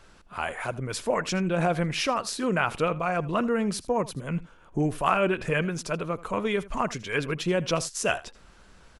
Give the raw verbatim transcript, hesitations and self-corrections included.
I had the misfortune to have him shot soon after by a blundering sportsman who fired at him instead of a covey of partridges which he had just set.